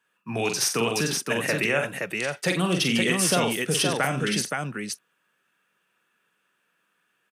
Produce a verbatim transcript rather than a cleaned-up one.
more distorted, more distorted and, heavier. and heavier. Technology, Technology itself, itself pushes boundaries. Pushes boundaries.